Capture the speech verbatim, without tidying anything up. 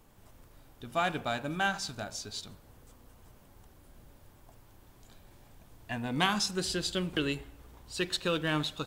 divided by the mass of that system. And the mass of the system, really, six kilograms plus